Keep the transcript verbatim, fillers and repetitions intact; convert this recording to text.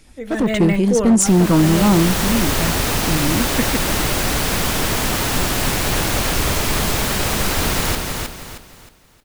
Hitherto he has been seen going along.